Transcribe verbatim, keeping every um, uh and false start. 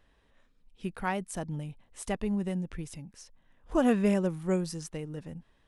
he cried suddenly, stepping within the precincts. "What a vale of roses they live in!